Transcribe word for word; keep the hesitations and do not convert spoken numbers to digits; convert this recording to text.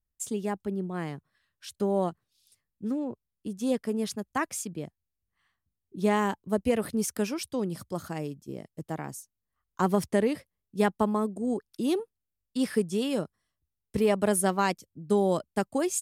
Если я понимаю, что, ну, идея, конечно, так себе, я, во-первых, не скажу, что у них плохая идея, это раз. А во-вторых, я помогу им их идею преобразовать до такой